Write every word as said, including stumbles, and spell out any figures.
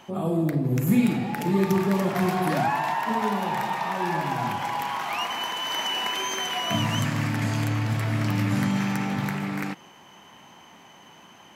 A uno, via, rieducano tutti. Uno, a uno.